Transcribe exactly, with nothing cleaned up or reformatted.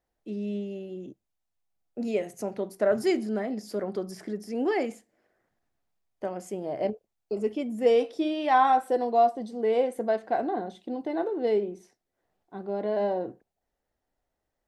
E, e eles são todos traduzidos, né? Eles foram todos escritos em inglês. Então, assim, é, é coisa que dizer que, ah, você não gosta de ler, você vai ficar. Não, acho que não tem nada a ver isso. Agora,